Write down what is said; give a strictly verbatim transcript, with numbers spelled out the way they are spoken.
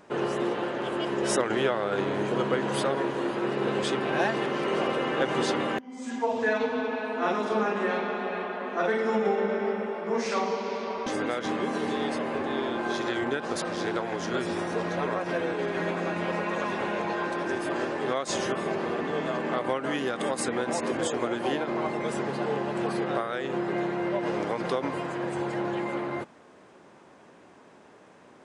Sans lui, euh, il n'y aurait pas eu tout ça. Impossible. Impossible. Supporters à notre manière, avec nos mots, nos chants. Là, j'ai des, des lunettes parce que j'ai les larmes aux yeux. Non, c'est sûr. Avant lui, il y a trois semaines, c'était M. Maleville. Pareil, un grand homme.